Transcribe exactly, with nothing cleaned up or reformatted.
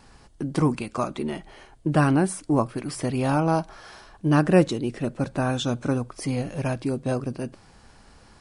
druge godine. Danas, u okviru serijala nagrađenih reportaža produkcije Radio Beograda